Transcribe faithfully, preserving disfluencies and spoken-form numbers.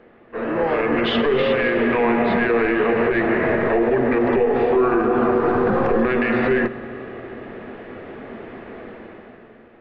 Especially in ninety-eight, I think I wouldn't have got through many things.